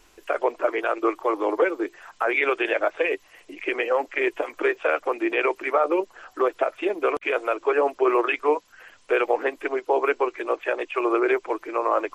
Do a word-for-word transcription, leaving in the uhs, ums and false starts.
está contaminando el corredor verde. Alguien lo tenía que hacer, y qué mejor que esta empresa con dinero privado lo está haciendo, ¿no? Que Alcoya es un pueblo rico, pero con gente muy pobre porque no se han hecho los deberes, porque no nos han